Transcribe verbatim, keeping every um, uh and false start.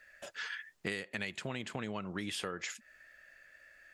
In a twenty twenty-one research